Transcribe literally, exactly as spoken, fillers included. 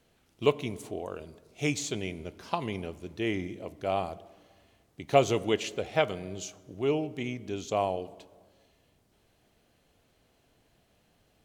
looking for and hastening the coming of the day of God, because of which the heavens will be dissolved